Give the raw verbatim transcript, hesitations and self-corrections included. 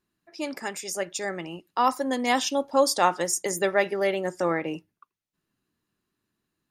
In European countries like Germany, often the national post office is the regulating authority.